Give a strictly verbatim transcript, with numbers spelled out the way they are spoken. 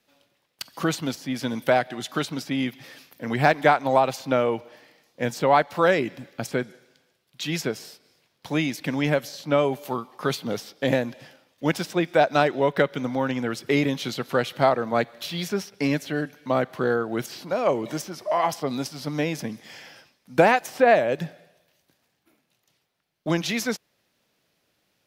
Christmas season. In fact, it was Christmas Eve, and we hadn't gotten a lot of snow. And so I prayed. I said, Jesus, please, can we have snow for Christmas? And went to sleep that night, woke up in the morning, and there was eight inches of fresh powder. I'm like, Jesus answered my prayer with snow. This is awesome. This is amazing. That said, when Jesus